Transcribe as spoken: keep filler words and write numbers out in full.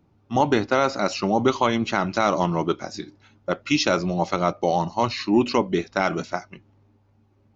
ما بهتر است از شما بخواهیم کمتر آن را بپذیرید و پیش از موافقت با آنها شروط را بهتر بفهمیم.